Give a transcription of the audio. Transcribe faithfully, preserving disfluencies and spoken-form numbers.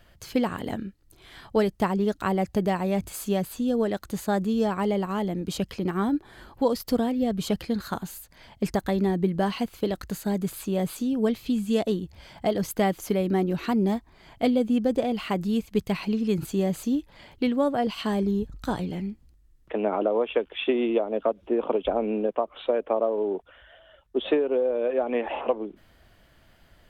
في العالم، وللتعليق على التداعيات السياسية والاقتصادية على العالم بشكل عام وأستراليا بشكل خاص. التقينا بالباحث في الاقتصاد السياسي والفيزيائي الأستاذ سليمان يوحنا، الذي بدأ الحديث بتحليل سياسي للوضع الحالي قائلا: كنا على وشك شيء يعني قد يخرج عن نطاق السيطرة ويصير يعني حرب